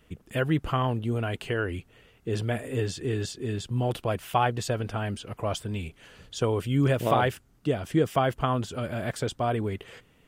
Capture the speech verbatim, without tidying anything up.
Every pound you and I carry is is is is multiplied five to seven times across the knee. So if you have wow. five, yeah, if you have five pounds uh, excess body weight,